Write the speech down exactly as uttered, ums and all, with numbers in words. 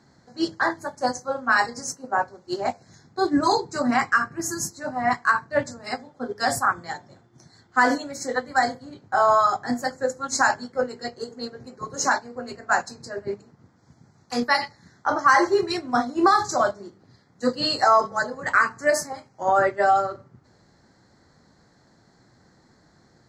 भी unsuccessful marriages की बात होती है तो लोग जो है, एक्ट्रेसेस जो है, एक्टर जो है, वो खुलकर सामने आते हैं। हाल ही में श्वेता तिवारी की अनसक्सेसफुल शादी को लेकर, एक नहीं बल्कि दो दो शादियों को लेकर बातचीत चल रही थी। इनफैक्ट अब हाल ही में महिमा चौधरी जो कि बॉलीवुड एक्ट्रेस है और